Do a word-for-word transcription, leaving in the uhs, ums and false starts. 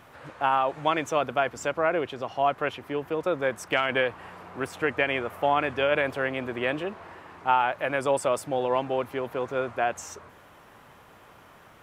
Uh, one inside the vapor separator, which is a high pressure fuel filter that's going to restrict any of the finer dirt entering into the engine. Uh, and there's also a smaller onboard fuel filter that's